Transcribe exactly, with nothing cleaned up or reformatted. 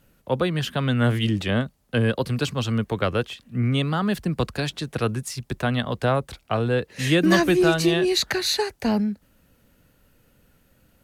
Obaj mieszkamy na Wildzie. O tym też możemy pogadać. Nie mamy w tym podcaście tradycji pytania o teatr, ale jedno na pytanie... Na Wildzie mieszka szatan.